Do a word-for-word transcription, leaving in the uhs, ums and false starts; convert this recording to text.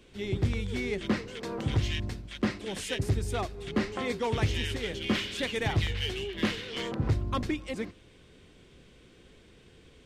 Yeah, yeah, yeah. Gonna sex this up. Here go like this here. Check it out. I'm beating the